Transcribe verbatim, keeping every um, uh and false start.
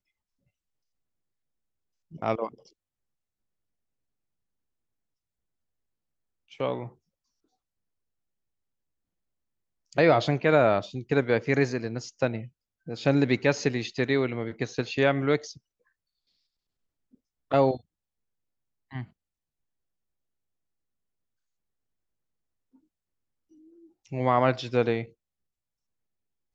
على وقت ان شاء الله. ايوه، عشان كده عشان كده بيبقى فيه رزق للناس التانية، عشان اللي بيكسل يشتري واللي ما بيكسلش يعمل ويكسب. او مم. وما عملتش ده ليه؟